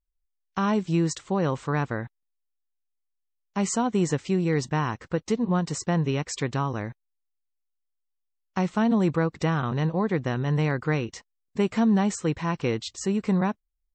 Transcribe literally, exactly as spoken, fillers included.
I've used foil forever. I saw these a few years back but didn't want to spend the extra dollar. I finally broke down and ordered them and they are great. They come nicely packaged so you can wrap